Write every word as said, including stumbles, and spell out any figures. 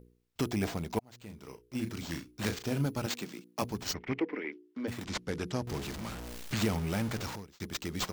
Το τηλεφωνικό μας κέντρο λειτουργεί Δευτέρα με Παρασκευή από τις οκτώ το πρωί μέχρι τις πέντε το απόγευμα. Για online καταχώρηση επισκευής στο